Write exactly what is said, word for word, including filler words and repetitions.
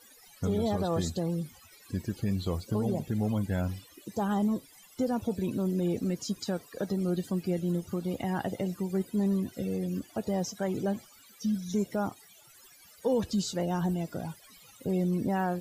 Det er der også stadig. Det, det findes også. Det, oh, må, ja. det må man gerne. Der er nogle, det, der er problemet med, med TikTok, og den måde, det fungerer lige nu på, det er, at algoritmen øh, og deres regler, de ligger... Åh, oh, de er svære at have med at gøre. Øh, jeg